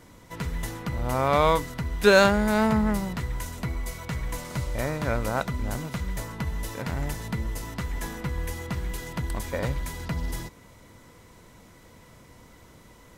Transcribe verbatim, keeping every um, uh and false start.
Oh, duh. Okay, uh, that, that was, uh, okay.